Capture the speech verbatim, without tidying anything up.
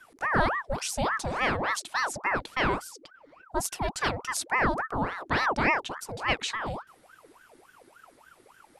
The man which seemed to him most feasible at first was to attempt to spray the boy by intelligence and luxury.